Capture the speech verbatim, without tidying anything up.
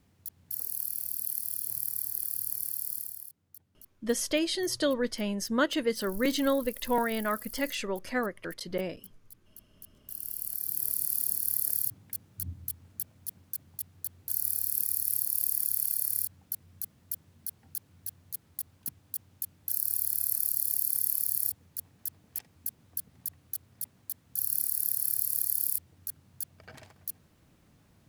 The station still retains much of its original Victorian architectural character today.